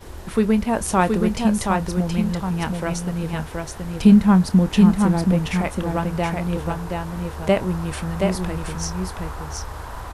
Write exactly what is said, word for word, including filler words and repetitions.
If we went outside, there were ten times more men looking out for us than ever. Ten times more chance of our being tracked or run down than ever. That we knew from the newspapers.